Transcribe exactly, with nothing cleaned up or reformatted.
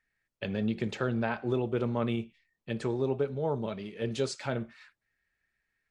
And then you can turn that little bit of money into a little bit more money and just kind of